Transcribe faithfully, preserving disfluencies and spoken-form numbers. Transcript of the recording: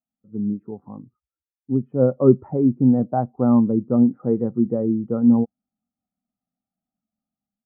of the mutual funds, which are opaque in their background. They don't trade every day. You don't know